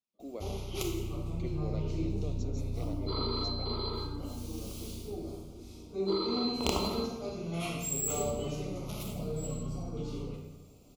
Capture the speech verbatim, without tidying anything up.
Cuba, que por aquel entonces era colonia española.